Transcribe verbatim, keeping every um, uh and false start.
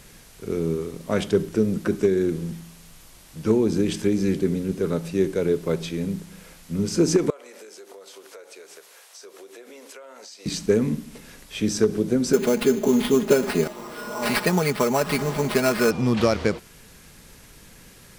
așteptând câte douăzeci treizeci de minute la fiecare pacient, nu să se valideze consultația, să, să putem intra în sistem și să putem să facem consultația. Sistemul informatic nu funcționează nu doar pe